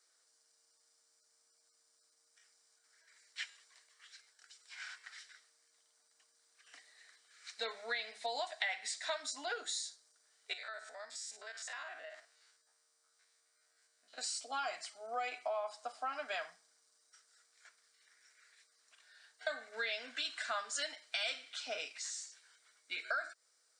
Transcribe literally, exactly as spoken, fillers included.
The ring full of eggs comes loose. The earthworm slips out of it. It just slides right off the front of him. The ring becomes an egg case. The earth